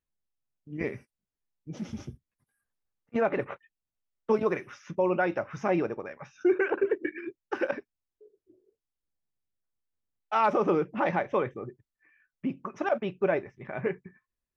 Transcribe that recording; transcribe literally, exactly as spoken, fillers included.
ね。というわけで、というわけで、スポールライター不採用でございます。ああ、そうそう。はいはい。そうです、そうです。ビッグ、それはビッグライですね。